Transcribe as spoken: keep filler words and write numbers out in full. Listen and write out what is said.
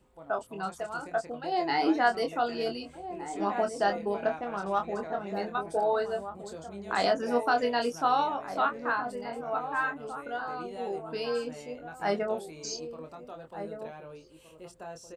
para o final de semana para comer, né? E já deixo ali ele uma quantidade boa para semana. O arroz também, mesma coisa. Aí às vezes vou fazendo ali só, só a carne, né? Só a carne, o frango, o peixe. Aí já vou...